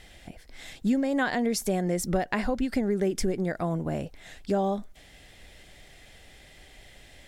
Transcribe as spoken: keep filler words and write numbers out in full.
You may not understand this, but I hope you can relate to it in your own way. Y'all,